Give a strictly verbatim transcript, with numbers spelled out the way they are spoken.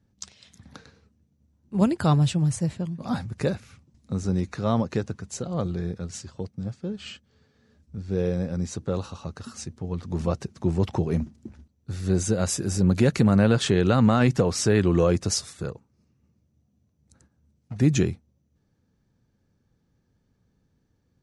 בוא נקרא משהו מהספר. אה, בכיף. אז אני אקרא קטע קצר על, על שיחות נפש, ואני אספר לך אחר כך סיפור על תגובות, תגובות קוראים. וזה זה מגיע כמענה לשאלה, מה היית עושה אילו לא היית סופר? די-ג'יי.